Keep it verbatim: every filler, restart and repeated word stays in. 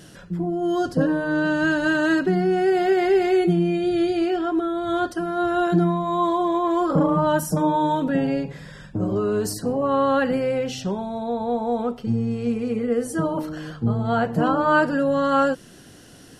Pour te bénir maintenant rassemblés, reçois les chants qu'ils offrent à ta gloire.